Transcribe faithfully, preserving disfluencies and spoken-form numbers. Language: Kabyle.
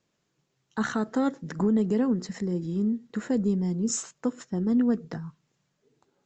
Axaṭer deg unagraw n tutlayin tufa-d iman-is teṭṭef tama n wadda.